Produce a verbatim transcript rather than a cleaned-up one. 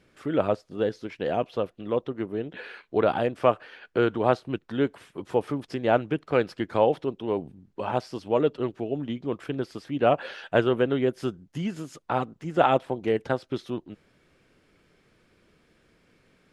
Gefühle hast, sei es durch eine Erbschaft, ein Lottogewinn oder einfach, äh, du hast mit Glück f- vor fünfzehn Jahren Bitcoins gekauft und du hast das Wallet irgendwo rumliegen und findest es wieder. Also wenn du jetzt äh, dieses Art, diese Art von Geld hast, bist du